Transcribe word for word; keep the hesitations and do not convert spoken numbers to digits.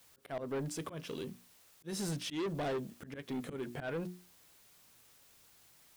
calibrated sequentially. This is achieved by projecting coded patterns